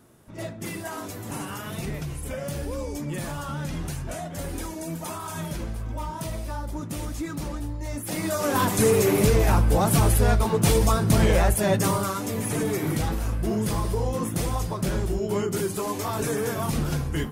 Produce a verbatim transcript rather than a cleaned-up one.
À quoi ça sert comme tout le monde c'est dans la musique. Vous en gauche, moi, pas que vous rêvez sans râler.